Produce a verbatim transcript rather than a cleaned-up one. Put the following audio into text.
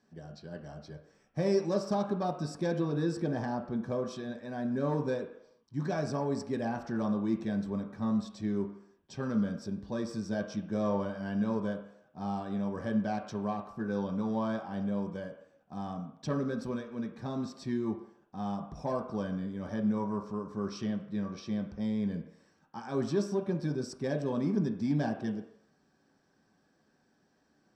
Gotcha, I gotcha. Hey, let's talk about the schedule. It is going to happen, Coach, and, and I know that you guys always get after it on the weekends when it comes to tournaments and places that you go, and I know that uh, you know we're heading back to Rockford, Illinois. I know that um, tournaments when it when it comes to uh, Parkland, and you know heading over for for Champ, you know to Champaign, and I, I was just looking through the schedule, and even the D MAC.